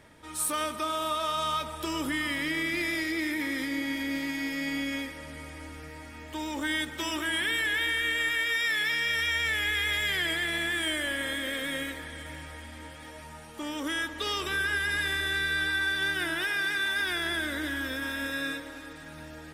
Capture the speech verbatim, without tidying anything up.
सदा तू ही तू ही तू ही तू ही तू ही